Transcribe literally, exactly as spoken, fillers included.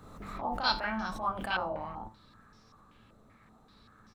เขากลับไปหาคนเก่าอ่ะ